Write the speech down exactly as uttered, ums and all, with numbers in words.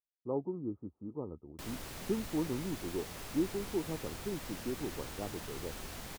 老公也是习惯了独居，生活能力不弱，也想受他长这次接做管家的责任。